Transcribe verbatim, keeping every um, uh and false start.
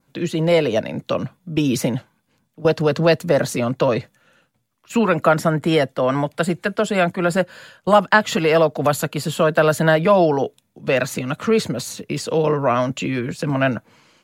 yhdeksänkymmentäneljä niin ton biisin Wet Wet Wet-version toi suuren kansan tietoon, mutta sitten tosiaan kyllä se Love Actually-elokuvassakin se soi tällaisena jouluversiona. Christmas is all around you, semmoinen